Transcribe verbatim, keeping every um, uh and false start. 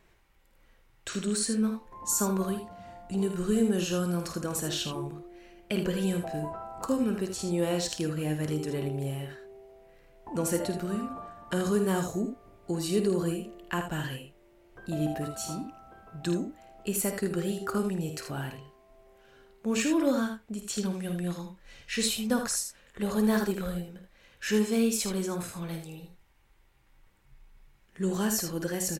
Tout doucement, sans bruit, une brume jaune entre dans sa chambre. Elle brille un peu, comme un petit nuage qui aurait avalé de la lumière. Dans cette brume, un renard roux, aux yeux dorés, apparaît. Il est petit, doux, et sa queue brille comme une étoile. « Bonjour Laura, dit-il en murmurant. Je suis Nox, le renard des brumes. Je veille sur les enfants la nuit. » Laura se redresse un